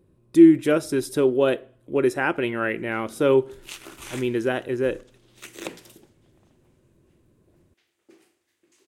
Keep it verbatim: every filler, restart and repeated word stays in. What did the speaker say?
do justice to what what is happening right now. So, I mean, is that is that